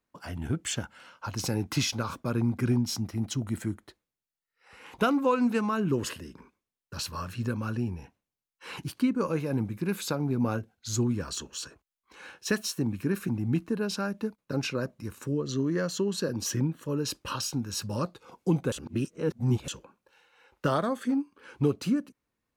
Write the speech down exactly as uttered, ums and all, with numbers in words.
»Ein hübscher«, hatte seine Tischnachbarin grinsend hinzugefügt. »Dann wollen wir mal loslegen.« Das war wieder Marlene. »Ich gebe euch einen Begriff, sagen wir mal Sojasauce. Setzt den Begriff in die Mitte der Seite, dann schreibt ihr vor Sojasauce ein sinnvolles, passendes Wort und das mehr nicht so. Daraufhin notiert